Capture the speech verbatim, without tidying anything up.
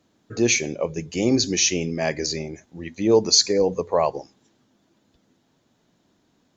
edition of the Games Machine magazine revealed the scale of the problem.